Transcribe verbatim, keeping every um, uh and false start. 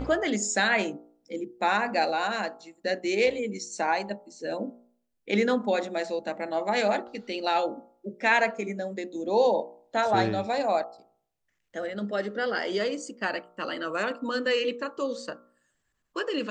quando ele sai, ele paga lá a dívida dele, ele sai da prisão, ele não pode mais voltar para Nova York, porque tem lá o, o cara que ele não dedurou, tá lá Sim. em Nova York. Então, ele não pode ir para lá. E aí, esse cara que tá lá em Nova York manda ele para Tulsa. Quando ele vai